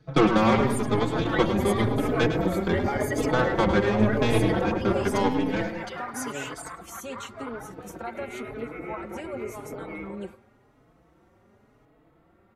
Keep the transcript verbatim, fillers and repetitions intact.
Tornado, estamos aí contando os testes dos Кабаренте, все четырнадцать пострадавших легко отделались, в основном у них